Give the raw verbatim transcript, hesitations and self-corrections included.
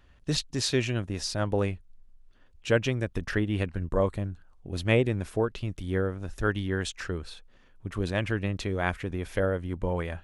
This decision of the Assembly, judging that the treaty had been broken, was made in the fourteenth year of the Thirty Years' Truce, which was entered into after the affair of Euboea